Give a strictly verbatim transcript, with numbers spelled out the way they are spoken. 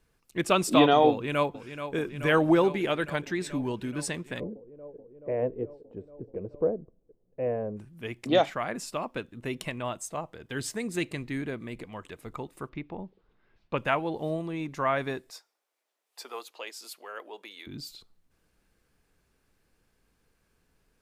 It's unstoppable. You know, you know, you know there will be other countries who will do the same thing, and it's just it's going to spread. And they can yeah. try to stop it. They cannot stop it. There's things they can do to make it more difficult for people, but that will only drive it to those places where it will be used.